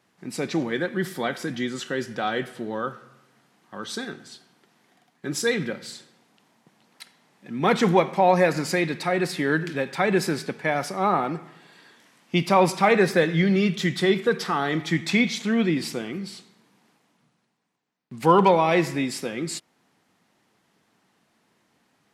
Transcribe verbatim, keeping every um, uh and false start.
in such a way that reflects that Jesus Christ died for our sins and saved us. And much of what Paul has to say to Titus here, that Titus is to pass on, he tells Titus that you need to take the time to teach through these things, verbalize these things,